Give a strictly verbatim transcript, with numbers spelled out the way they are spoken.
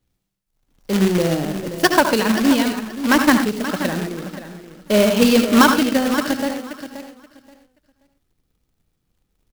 الثقة في العملية ما كان في ثقة في العملية، هي ما بتقدر ثقتك